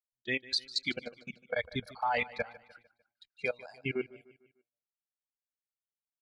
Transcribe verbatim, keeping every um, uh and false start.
This is given a radioactive iodine to kill any